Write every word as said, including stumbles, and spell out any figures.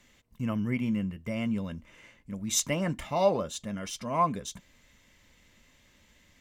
You know, I'm reading into Daniel, and, you know, we stand tallest and are strongest.